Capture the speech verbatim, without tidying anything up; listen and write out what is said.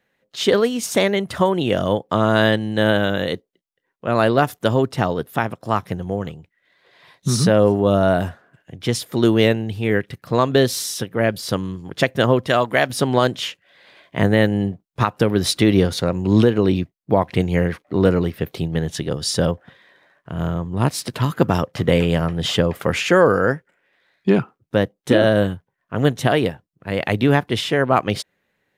Chili San Antonio on, uh, well, I left the hotel at five o'clock in the morning. Mm-hmm. So uh, I just flew in here to Columbus, grabbed some, checked in the hotel, grabbed some lunch, and then popped over to the studio. So I'm literally walked in here literally fifteen minutes ago. So um, lots to talk about today on the show for sure. Yeah. But yeah. Uh, I'm going to tell you, I, I do have to share about my